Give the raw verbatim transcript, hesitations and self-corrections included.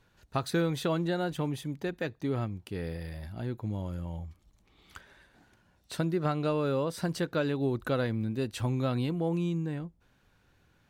박소영 씨 언제나 점심때 백디와 함께. 아유 고마워요. 천디 반가워요. 산책 가려고 옷 갈아입는데 정강이에 멍이 있네요.